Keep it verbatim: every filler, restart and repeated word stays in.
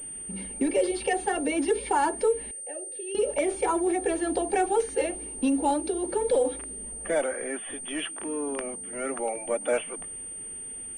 E o que a gente quer saber, de fato, é o que esse álbum representou para você, enquanto cantor. Cara, esse disco, primeiro, bom, boa tarde pra